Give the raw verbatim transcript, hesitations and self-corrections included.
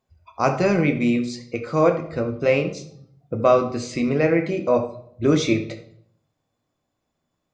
Other reviews echoed complaints about the similarity of "Blue Shift".